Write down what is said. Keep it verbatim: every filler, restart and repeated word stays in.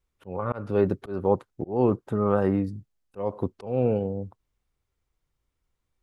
pra um lado, aí depois volta pro outro, aí troca o tom.